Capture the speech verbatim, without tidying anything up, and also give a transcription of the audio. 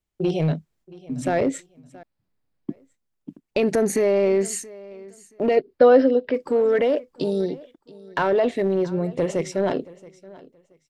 indígena, ¿sabes? Entonces, de todo eso es lo que cubre y habla el feminismo interseccional.